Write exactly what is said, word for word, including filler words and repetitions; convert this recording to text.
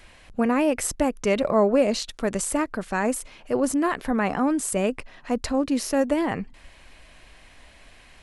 When I expected or wished for the sacrifice, it was not for my own sake. I told you so then.